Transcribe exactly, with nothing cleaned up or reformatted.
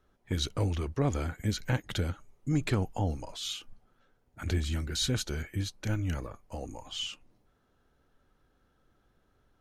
His older brother is actor Miko Olmos, and his younger sister is Daniela Olmos.